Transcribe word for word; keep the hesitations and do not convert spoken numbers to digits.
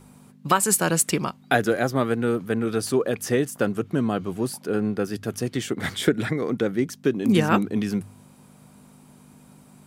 Was ist da das Thema? Also erstmal, wenn du, wenn du das so erzählst, dann wird mir mal bewusst, dass ich tatsächlich schon ganz schön lange unterwegs bin in, ja. diesem, in diesem